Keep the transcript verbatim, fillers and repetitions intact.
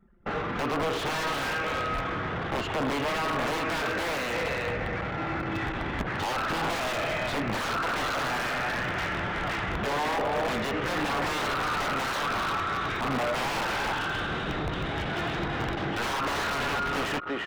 उसको विवरण दे करके सिद्धांत करता है। तो जितने भगवान हम बताया